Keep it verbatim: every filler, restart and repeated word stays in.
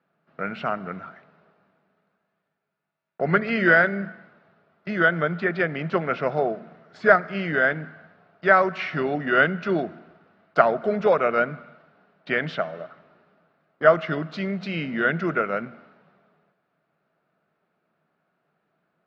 人山人海。我们议员议员们接见民众的时候，向议员要求援助找工作的人减少了，要求经济援助的人